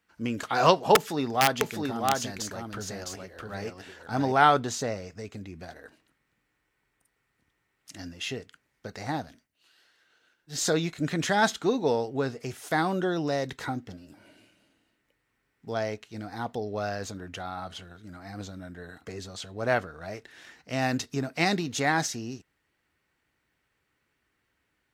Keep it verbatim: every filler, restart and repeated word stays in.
I mean, I hope hopefully logic hopefully and common logic sense and like common prevail sense, here, like prevail right? Here, right? I'm allowed to say they can do better, and they should, but they haven't. So you can contrast Google with a founder-led company, like, you know, Apple was under Jobs, or, you know, Amazon under Bezos, or whatever, right? And, you know, Andy Jassy